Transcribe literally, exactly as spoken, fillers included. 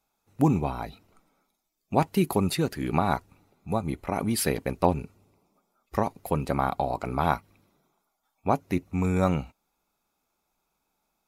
วุ่นวายวัดที่คนเชื่อถือมากว่ามีพระวิเศษเป็นต้นเพราะคนจะมาออกกันมากวัดติดเมือง